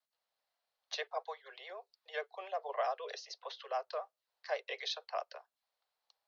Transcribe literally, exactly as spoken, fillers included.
Ĉe papo Julio lia kunlaborado estis postulata kaj ege ŝatata.